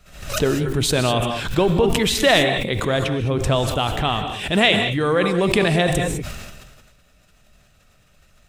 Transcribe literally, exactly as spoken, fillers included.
thirty percent off. Go book your stay at graduate hotels dot com. And hey, if you're already looking ahead to